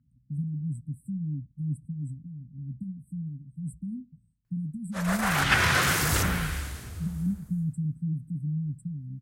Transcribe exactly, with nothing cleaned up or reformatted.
than it was before those cars are out. And I don't feel like it has been, but it doesn't mean that we're not going to improve given more time.